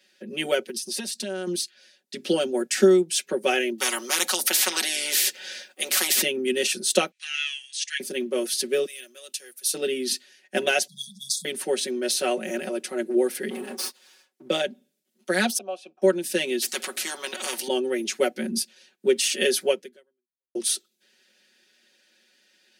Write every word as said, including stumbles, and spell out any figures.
new weapons and systems, deploying more troops, providing better medical facilities, increasing munition stockpiles, strengthening both civilian and military facilities, and last but not least, reinforcing missile and electronic warfare units. But perhaps the most important thing is the procurement of long-range weapons, which is what the government holds.